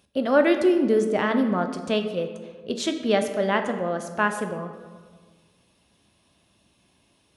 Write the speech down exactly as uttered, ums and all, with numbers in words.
In order to induce the animal to take it, it should be as palatable as possible.